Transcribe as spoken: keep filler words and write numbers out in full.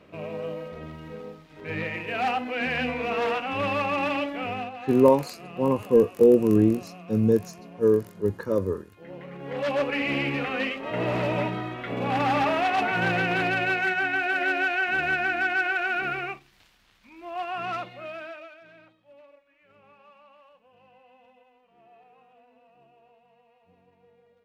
She lost one of her ovaries amidst her recovery.